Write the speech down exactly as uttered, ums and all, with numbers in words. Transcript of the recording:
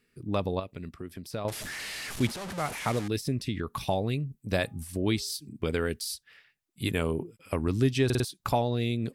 level up and improve himself. We talk about how to listen to your calling, that voice, whether it's, you know, a religious calling